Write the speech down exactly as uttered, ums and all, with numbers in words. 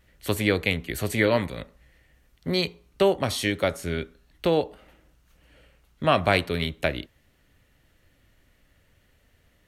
卒業研究、卒業論文に、と、まあ、就活と、まあ、バイトに行ったり、